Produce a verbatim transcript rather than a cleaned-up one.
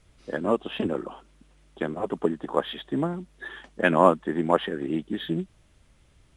εννοώ το σύνολο. Και εννοώ το πολιτικό σύστημα, εννοώ τη δημόσια διοίκηση,